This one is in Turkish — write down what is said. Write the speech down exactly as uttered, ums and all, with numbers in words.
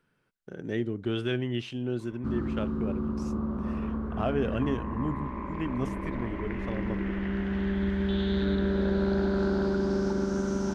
E, Neydi o? Gözlerinin yeşilini özledim diye bir şarkı var, bilirsin. Abi hani onu dinleyip nasıl tribüne giriyorum sana anlatmıyorum.